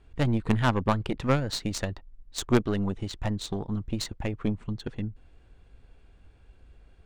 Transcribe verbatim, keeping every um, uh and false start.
"Then you can have a blanket verse," he said, scribbling with his pencil on a piece of paper in front of him.